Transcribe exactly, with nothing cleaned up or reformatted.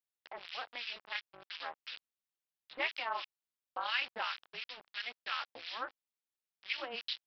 and what may impact your health. Check out buy dot cleveland clinic dot org, U H